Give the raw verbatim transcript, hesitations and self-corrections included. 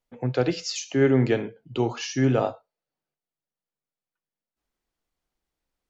Unterrichtsstörungen durch Schüler.